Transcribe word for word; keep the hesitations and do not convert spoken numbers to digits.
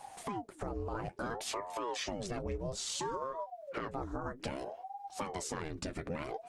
think from my observations that we will soon have a hurricane, said the scientific man.